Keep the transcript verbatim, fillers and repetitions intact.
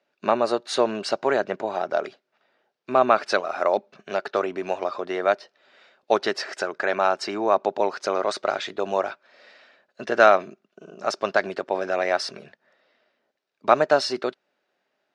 Mama s otcom sa poriadne pohádali. Mama chcela hrob, na ktorý by mohla chodievať. Otec chcel kremáciu a popol chcel rozprášiť do mora. Teda, aspoň tak mi to povedala Jasmín. Pamätá si to,